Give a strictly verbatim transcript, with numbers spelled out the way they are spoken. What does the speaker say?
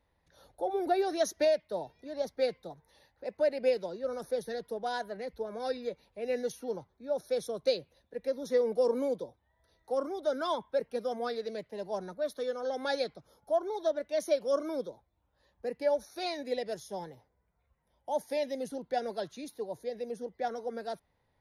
Comunque io ti aspetto, io ti aspetto. E poi ripeto, io non ho offeso né tuo padre, né tua moglie e né nessuno. Io ho offeso te, perché tu sei un cornuto. Cornuto no perché tua moglie ti mette le corna, questo io non l'ho mai detto. Cornuto perché sei cornuto, perché offendi le persone. Offendimi sul piano calcistico, offendimi sul piano come cazzo.